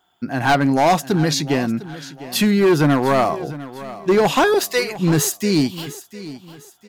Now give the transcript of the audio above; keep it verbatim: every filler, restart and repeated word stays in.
and having lost to Michigan, lost to Michigan two years in a row, in a row. The Ohio State mystique